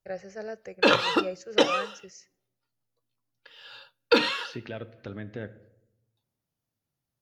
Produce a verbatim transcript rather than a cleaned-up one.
gracias a la tecnología y sus avances. Sí, claro, totalmente.